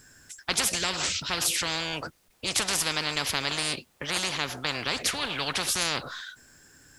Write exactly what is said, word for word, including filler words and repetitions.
I just love how strong each of these women in your family really have been, right? Through a lot of the